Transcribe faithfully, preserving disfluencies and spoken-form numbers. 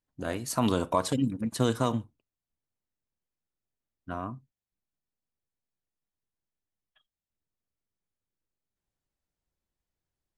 Đấy, xong rồi có chơi mình vẫn chơi không? Đó.